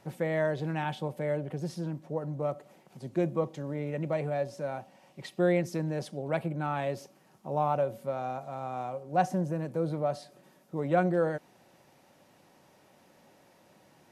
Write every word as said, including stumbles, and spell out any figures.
affairs, international affairs, because this is an important book. It's a good book to read. Anybody who has uh, experience in this will recognize a lot of uh, uh, lessons in it. Those of us who are younger